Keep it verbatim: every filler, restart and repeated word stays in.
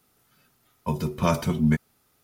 of the pattern maker.